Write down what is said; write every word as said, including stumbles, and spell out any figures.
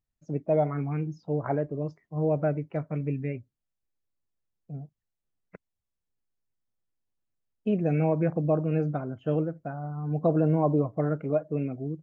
بيتابع مع المهندس، هو حالات الوصل، وهو بقى بيتكفل بالباقي. أكيد، لأن هو بياخد برضه نسبة على الشغل، فمقابل إن هو بيوفر لك الوقت والمجهود،